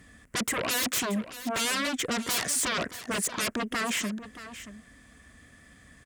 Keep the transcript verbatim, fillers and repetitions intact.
But to Archie, knowledge of that sort was obligation.